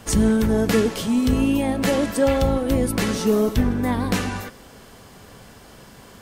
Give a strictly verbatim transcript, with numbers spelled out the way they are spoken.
Turn up the key and the door is pushed open now.